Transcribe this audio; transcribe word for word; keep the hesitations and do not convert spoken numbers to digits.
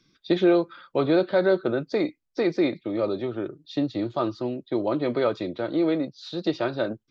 其实我觉得开车可能最最最主要的就是心情放松，就完全不要紧张，因为你实际想想，